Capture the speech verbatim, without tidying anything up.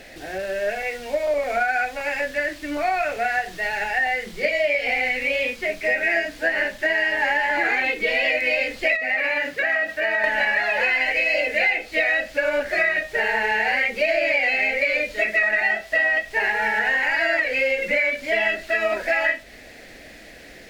Молодость, молодость, девичья красота, девичья красота, ребячья сухота, девичья красота, ребячья сухота.